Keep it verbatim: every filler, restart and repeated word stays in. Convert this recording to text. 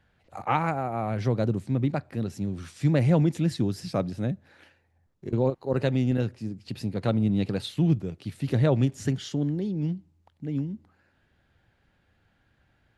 A, a jogada do filme é bem bacana, assim. O filme é realmente silencioso, você sabe disso, né? Igual a hora que a menina, que, tipo assim, aquela menininha que ela é surda, que fica realmente sem som nenhum, nenhum.